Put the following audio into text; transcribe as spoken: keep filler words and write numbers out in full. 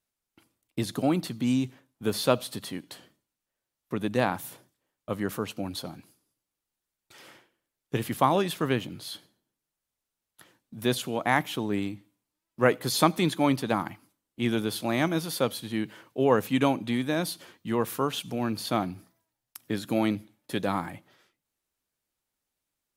is going to be the substitute for the death of your firstborn son. That if you follow these provisions, this will actually, right, because something's going to die. Either this lamb as a substitute, or if you don't do this, your firstborn son is going to die.